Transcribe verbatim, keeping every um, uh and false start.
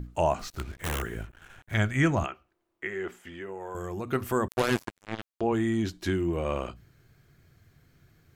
Austin area. And Elon, if you're looking for a place for employees to uh,